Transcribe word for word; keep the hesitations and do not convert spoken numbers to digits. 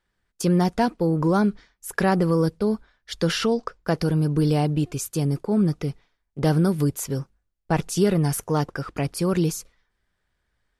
Темнота по углам скрадывала то, что шелк, которыми были обиты стены комнаты, давно выцвел, портьеры на складках протерлись,